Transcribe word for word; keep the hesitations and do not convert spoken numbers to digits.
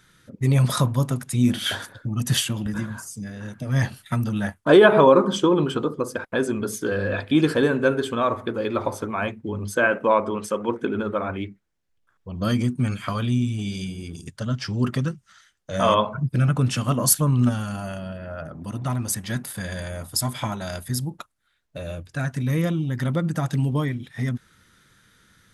الدنيا مخبطة كتير في مرات الشغل دي، بس آه تمام الحمد لله. هي حوارات الشغل مش هتخلص يا حازم، بس آه، احكي لي، خلينا ندردش ونعرف كده ايه اللي حاصل معاك، ونساعد بعض ونسبورت اللي نقدر عليه. والله جيت من حوالي ثلاث شهور كده. آه اه. عارف ان انا كنت شغال اصلا، آه برد على مسجات في في صفحة على فيسبوك، آه بتاعت اللي هي الجرابات بتاعت الموبايل، هي